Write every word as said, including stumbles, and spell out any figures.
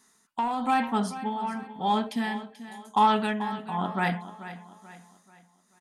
Albright was born Walton Algernon Albright.